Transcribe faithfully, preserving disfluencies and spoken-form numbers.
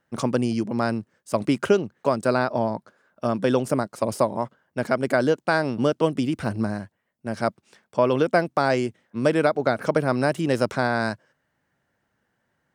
คอมพานีอยู่ประมาณสองปีครึ่งก่อนจะลาออกเอ่อไปลงสมัครสสนะครับในการเลือกตั้งเมื่อต้นปีที่ผ่านมานะครับพอลงเลือกตั้งไปไม่ได้รับโอกาสเข้าไปทำหน้าที่ในสภา